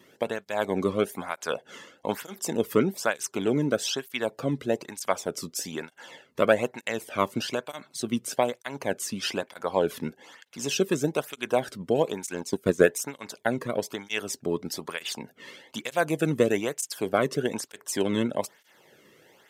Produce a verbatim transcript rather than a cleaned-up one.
bei der Bergung geholfen hatte. Um fünfzehn Uhr fünf sei es gelungen, das Schiff wieder komplett ins Wasser zu ziehen. Dabei hätten elf Hafenschlepper sowie zwei Ankerziehschlepper geholfen. Diese Schiffe sind dafür gedacht, Bohrinseln zu versetzen und Anker aus dem Meeresboden zu brechen. Die Ever Given werde jetzt für weitere Inspektionen aus